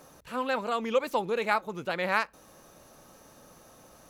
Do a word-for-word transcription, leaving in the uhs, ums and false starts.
ทางโรงแรมของเรามีรถไปส่งด้วยนะครับคนสนใจไหมฮะ